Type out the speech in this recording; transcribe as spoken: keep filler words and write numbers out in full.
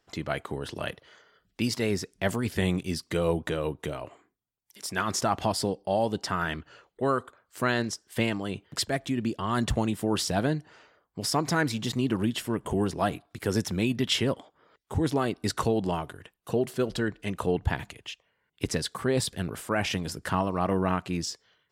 to you by Coors Light. These days, everything is go, go, go. It's nonstop hustle all the time. Work, friends, family expect you to be on twenty-four seven. Well, sometimes you just need to reach for a Coors Light because it's made to chill. Coors Light is cold lagered, cold filtered, and cold packaged. It's as crisp and refreshing as the Colorado Rockies.